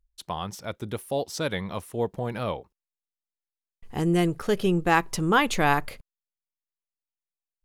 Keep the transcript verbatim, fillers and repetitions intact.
response at the default setting of four point oh. And then clicking back to my track,